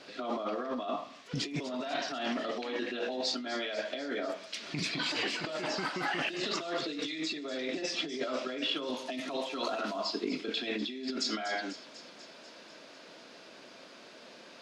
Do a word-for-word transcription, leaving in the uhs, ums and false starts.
Toma Roma, people in that time avoided the whole Samaria area. But this was largely due to a history of racial and cultural animosity between Jews and Samaritans.